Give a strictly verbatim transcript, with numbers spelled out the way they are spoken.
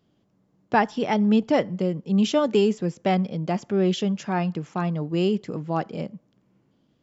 but he admitted the initial days were spent in desperation trying to find a way to avoid it